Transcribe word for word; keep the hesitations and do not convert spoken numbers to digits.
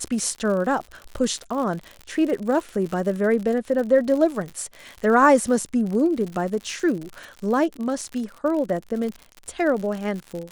be stirred up, pushed on, treated roughly by the very benefit of their deliverance. Their eyes must be wounded by the true. Light must be hurled at them in terrible handfuls.